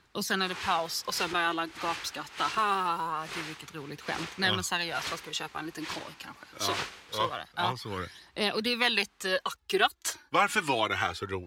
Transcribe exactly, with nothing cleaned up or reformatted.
Och sen är det paus och sen börjar alla gapskratta. Ha, det är vilket roligt skämt. Nej ja. men seriöst, vad ska vi köpa? En liten korg kanske. Ja. Så, så ja. var det. Ja. Ja, så var det. Eh, och det är väldigt eh, akkurat. Varför var det här så roligt?